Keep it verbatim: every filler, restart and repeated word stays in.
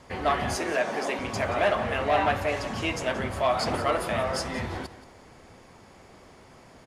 not consider that because they can be temperamental. And a lot of my fans are kids, and I bring Fox in front of fans.